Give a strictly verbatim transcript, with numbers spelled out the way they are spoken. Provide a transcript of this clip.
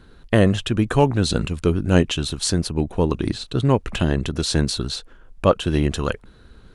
And to be cognizant of the natures of sensible qualities does not pertain to the senses, but to the intellect.